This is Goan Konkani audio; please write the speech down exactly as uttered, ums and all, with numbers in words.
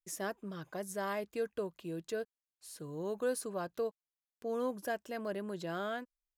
दिसांत म्हाका जाय त्यो टोकियोच्यो सगळ्यो सुवातो पळोवंक जातलें मरे म्हज्यान?